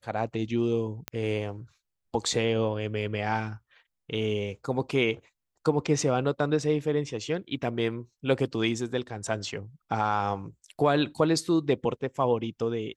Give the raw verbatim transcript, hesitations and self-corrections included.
karate, judo, eh, boxeo, M M A, eh, como que, como que se va notando esa diferenciación y también lo que tú dices del cansancio. Am, ¿cuál, cuál es tu deporte favorito de,